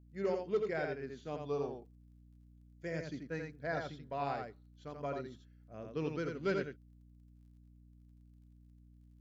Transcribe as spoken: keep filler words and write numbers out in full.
you don't look at it as some little fancy thing passing by somebody's uh, little bit of literature.